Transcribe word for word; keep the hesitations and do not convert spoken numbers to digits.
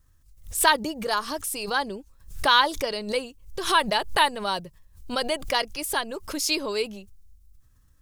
ਸਾਡੀ ਗ੍ਰਾਹਕ ਸੇਵਾ ਨੂੰ ਕਾਲ ਕਰਨ ਲਈ ਤੁਹਾਡਾ ਧੰਨਵਾਦ। ਮਦਦ ਕਰਕੇ ਸਾਨੂੰ ਖੁਸ਼ੀ ਹੋਵੇਗੀ।